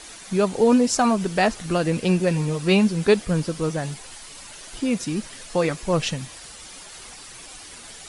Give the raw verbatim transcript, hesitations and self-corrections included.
You have only some of the best blood in England in your veins, and good principles and piety for your portion.